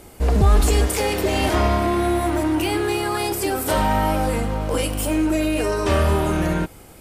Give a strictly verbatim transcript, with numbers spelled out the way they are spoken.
Won't you take me home and give me wings to fly? We can be alone.